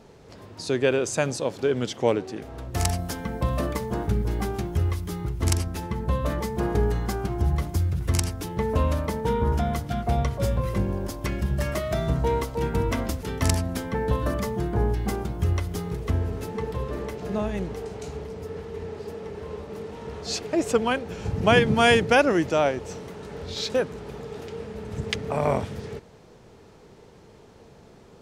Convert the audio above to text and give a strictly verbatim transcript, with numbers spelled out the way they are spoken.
so you get a sense of the image quality. Nein. Scheiße, mein, my, my battery died. Shit. Ah.